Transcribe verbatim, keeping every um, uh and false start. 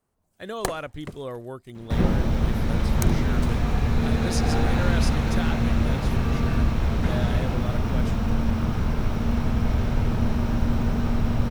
I know a lot of people are working later in life, that's for sure, but uh, this is an interesting topic, that's for sure. Uh, I have a lot of questions.